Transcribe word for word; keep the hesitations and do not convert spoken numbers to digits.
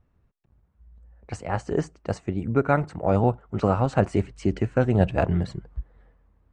Das erste ist, dass für den Übergang zum Euro unsere Haushaltsdefizite verringert werden müssen.